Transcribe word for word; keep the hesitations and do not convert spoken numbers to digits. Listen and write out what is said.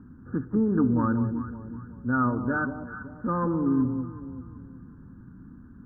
fifteen to one. Now that's some